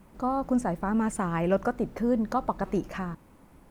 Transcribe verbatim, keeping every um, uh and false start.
ก็คุณสายฟ้ามาสายรถก็ติดขึ้นก็ปกติค่ะ